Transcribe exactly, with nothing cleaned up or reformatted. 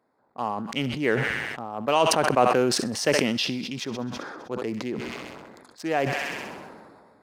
um, in here, uh, but I'll talk about those in a second and see each of them what they do. So yeah, I